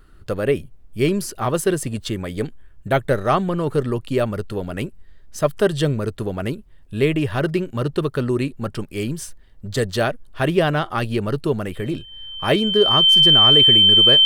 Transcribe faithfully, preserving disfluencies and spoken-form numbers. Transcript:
பொறுத்தவரை எய்ம்ஸ் அவசர சிகிச்சை மையம், டாக்டர் ராம் மனோகர் லோகியா மருத்துவமனை, சஃப்தர்ஜங்க் மருத்துவமனை, லேடி ஹர்திங் மருத்துவக் கல்லூரி மற்றும் எய்ம்ஸ், ஜஜ்ஜார், ஹரியானா ஆகிய மருத்துவமனைகளில் ஐந்து ஆக்ஸிஜன் ஆலைகளை நிறுவ